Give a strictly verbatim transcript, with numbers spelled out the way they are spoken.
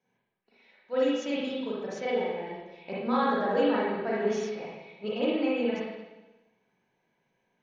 politsei pingutab selle nimel, et maandada võimalikult palju riske nii enne inimeste